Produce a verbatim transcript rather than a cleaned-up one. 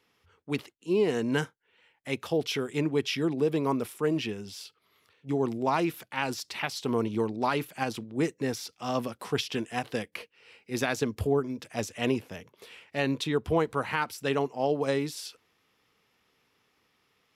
within a culture in which you're living on the fringes, your life as testimony, your life as witness of a Christian ethic is as important as anything. And to your point, perhaps they don't always